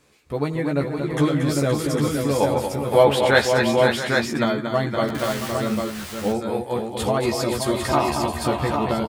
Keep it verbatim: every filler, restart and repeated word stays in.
But when you're going to glue yourself to the floor whilst dressed in, whilst dressed in, you know, rainbow cones or, or, or tie yourself to a car so people don't